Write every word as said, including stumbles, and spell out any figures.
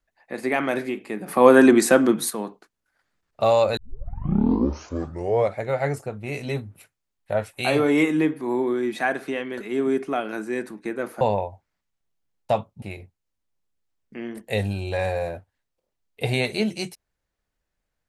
ارتجاع مرجي كده، فهو ده اللي بيسبب الصوت. اه اللي هو حاجه حاجه كان بيقلب، مش عارف ايوه، ايه. يقلب ومش عارف يعمل ايه ويطلع غازات وكده ف اه طب ايه مم. ال هي ايه الاي